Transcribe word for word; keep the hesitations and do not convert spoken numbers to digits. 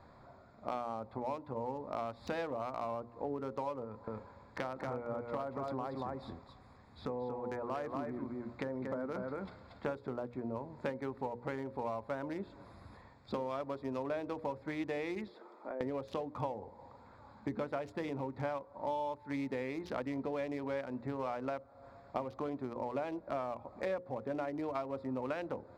uh, Toronto, uh, Sarah, our older daughter, uh, got, got her uh, driver's, driver's license. license. So, so their life, life will be getting, getting better, better. Just to let you know. Thank you for praying for our families. So I was in Orlando for three days, and it was so cold. Because I stayed in hotel all three days. I didn't go anywhere until I left. I was going to Orlando uh, airport, and I knew I was in Orlando.